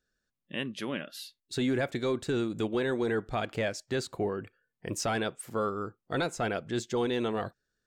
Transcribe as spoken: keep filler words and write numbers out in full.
and join us. So you would have to go to the Winner Winner Podcast Discord and sign up for, or not sign up, just join in on our